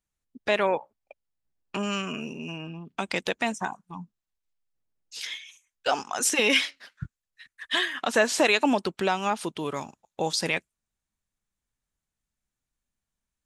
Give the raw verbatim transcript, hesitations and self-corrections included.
Pero, mm, ok, estoy pensando. ¿Cómo así? O sea, sería como tu plan a futuro. O sería,